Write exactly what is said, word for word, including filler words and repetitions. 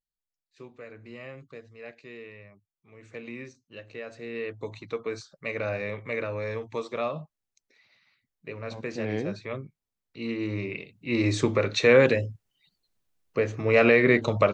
Súper bien, pues mira que muy feliz, ya que hace poquito pues me gradué, me gradué de un posgrado, de una Ok, especialización y, y súper chévere, pues muy alegre compartir.